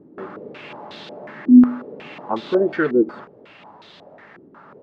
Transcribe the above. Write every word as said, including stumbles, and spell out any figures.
I'm pretty sure that's